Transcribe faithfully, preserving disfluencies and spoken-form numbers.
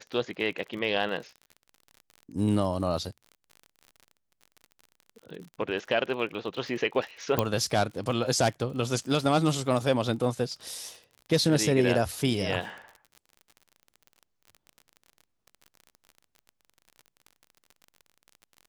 tú, así que aquí me ganas. No, no la sé. Por descarte, porque los otros sí sé cuáles son. Por descarte, por lo, exacto. Los, des, los demás no los conocemos, entonces. ¿Qué es una serigrafía? serigrafía?